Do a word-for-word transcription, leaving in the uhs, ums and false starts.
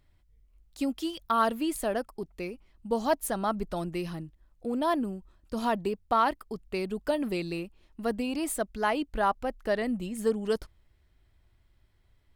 ਕਿਉਂਕਿ ਆਰਵੀ ਸੜਕ ਉੱਤੇ ਬਹੁਤ ਸਮਾਂ ਬਿਤਾਉਂਦੇ ਹਨ, ਉਨ੍ਹਾਂ ਨੂੰ ਤੁਹਾਡੇ ਪਾਰਕ ਉੱਤੇ ਰੁਕਣ ਵੇਲੇ ਵਧੇਰੇ ਸਪਲਾਈ ਪ੍ਰਾਪਤ ਕਰਨ ਦੀ ਜ਼ਰੂਰਤ ਹੁੰਦੀ ਹੈ।